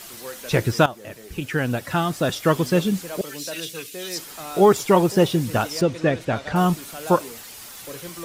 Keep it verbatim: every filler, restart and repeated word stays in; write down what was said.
Check us out at patreon.com slash struggle session or struggle session dot substack dot com for